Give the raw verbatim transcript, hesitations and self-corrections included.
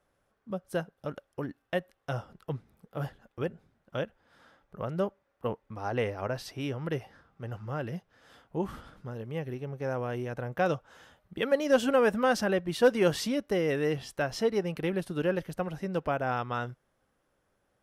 A ver, a ver, a ver. Probando. Pro vale, ahora sí, hombre. Menos mal, ¿eh? Uf, madre mía, creí que me quedaba ahí atrancado. Bienvenidos una vez más al episodio siete de esta serie de increíbles tutoriales que estamos haciendo para man...